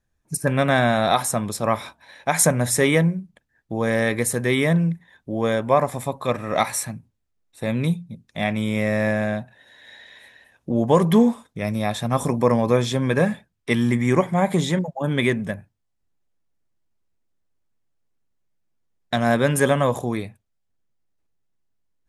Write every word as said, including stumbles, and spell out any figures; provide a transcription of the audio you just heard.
حاسس ان انا احسن بصراحة، احسن نفسيا وجسديا، وبعرف افكر احسن. فاهمني يعني آه، وبرضو يعني عشان هخرج بره موضوع الجيم ده، اللي بيروح معاك الجيم مهم جدا. انا بنزل انا واخويا.